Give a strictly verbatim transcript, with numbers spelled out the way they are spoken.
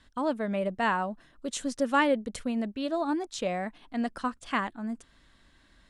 Oliver made a bow, which was divided between the beetle on the chair and the cocked hat on the top.